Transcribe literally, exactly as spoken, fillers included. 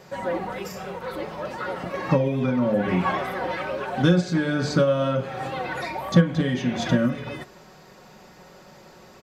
Golden oldie. This is uh, Temptations tune.